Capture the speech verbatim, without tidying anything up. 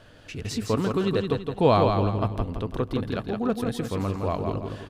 Si forma il cosiddetto coagulo, appunto, proteinette della coagulazione si forma il coagulo.